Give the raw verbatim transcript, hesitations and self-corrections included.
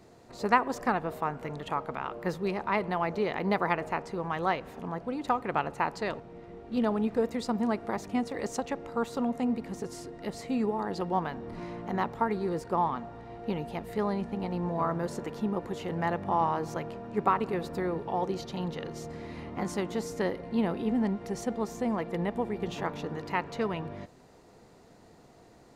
So that was kind of a fun thing to talk about, because we I had no idea. I never had a tattoo in my life. And I'm like, what are you talking about, a tattoo? You know, when you go through something like breast cancer, it's such a personal thing because it's, it's who you are as a woman, and that part of you is gone. You know, you can't feel anything anymore. Most of the chemo puts you in menopause. Like, your body goes through all these changes. And so just the, you know, even the, the simplest thing like the nipple reconstruction, the tattooing,